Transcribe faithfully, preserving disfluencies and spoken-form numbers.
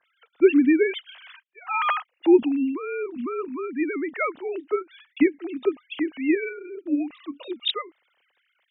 As medidas? Todo uma, uma dinâmica à volta que aponta que havia um outro solução.